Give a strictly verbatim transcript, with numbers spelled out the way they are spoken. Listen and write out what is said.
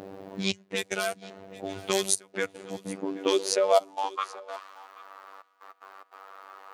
íntegra, com todo o seu perfume, com todo o seu aroma.